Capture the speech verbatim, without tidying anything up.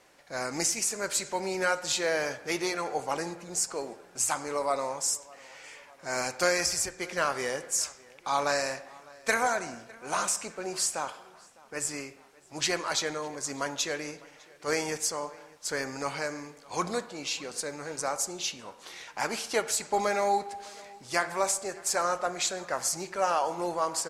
My si chceme připomínat, že nejde jenom o valentínskou zamilovanost, to je sice pěkná věc, ale trvalý, láskyplný vztah mezi mužem a ženou, mezi manželi, to je něco, co je mnohem hodnotnějšího, co je mnohem vzácnějšího. A já bych chtěl připomenout, jak vlastně celá ta myšlenka vznikla, a omlouvám se